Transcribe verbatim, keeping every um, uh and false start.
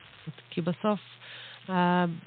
כי בסוף